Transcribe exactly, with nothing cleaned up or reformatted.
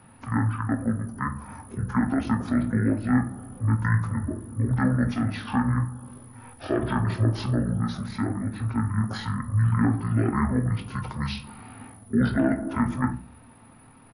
Hargenis maksimალური სოციალური წითელი ექვსი მილიარდი ლარი, რომლის თითქმის ოცდათერთმეტი